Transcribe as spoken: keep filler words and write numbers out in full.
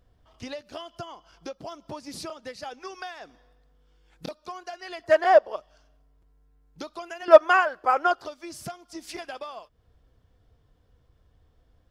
qu'il est grand temps de prendre position déjà nous-mêmes, de condamner les ténèbres, de condamner le mal par notre vie sanctifiée d'abord.